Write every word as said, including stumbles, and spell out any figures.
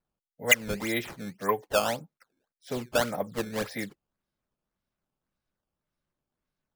When mediation broke down, Sultan Abdul Nasir